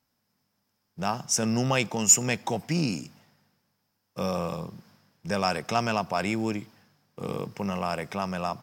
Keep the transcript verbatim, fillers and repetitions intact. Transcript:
Da? Să nu mai consume copiii uh, de la reclame la pariuri uh, până la reclame la